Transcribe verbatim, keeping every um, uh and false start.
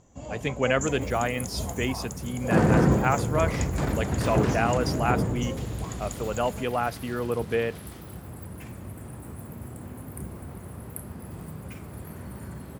I think whenever the Giants face a team that has a pass rush, like we saw with Dallas last week, uh, Philadelphia last year a little bit,